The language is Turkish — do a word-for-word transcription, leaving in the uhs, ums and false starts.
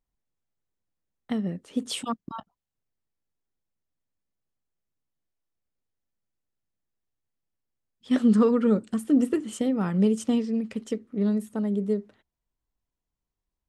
Evet, hiç şu an ya doğru. Aslında bizde de şey var. Meriç Nehri'ni kaçıp Yunanistan'a gidip